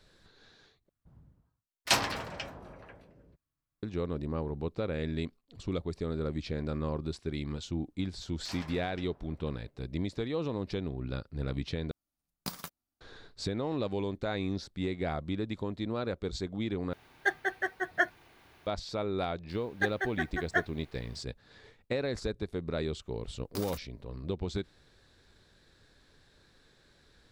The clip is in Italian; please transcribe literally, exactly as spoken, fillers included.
Il giorno di Mauro Bottarelli sulla questione della vicenda Nord Stream su il sussidiario punto net. Di misterioso non c'è nulla nella vicenda, se non la volontà inspiegabile di continuare a perseguire un vassallaggio della politica statunitense. Era il sette febbraio scorso. Washington, dopo set-